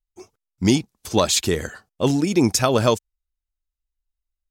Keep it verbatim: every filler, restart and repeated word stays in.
Meet PlushCare, a leading telehealth